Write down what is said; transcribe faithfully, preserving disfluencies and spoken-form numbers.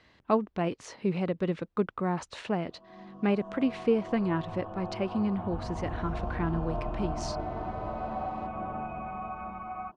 Old Bates, who had a bit of a good grassed flat, made a pretty fair thing out of it by taking in horses at half a crown a week apiece.